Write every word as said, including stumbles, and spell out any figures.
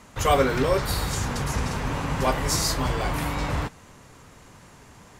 Travel a lot, what this is my life.